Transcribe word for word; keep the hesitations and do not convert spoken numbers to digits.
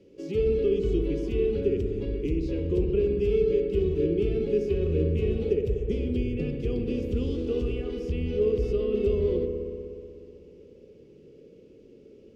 Siento insuficiente y ya comprendí que quien te miente se arrepiente. Y mira que aún disfruto y aún sigo solo.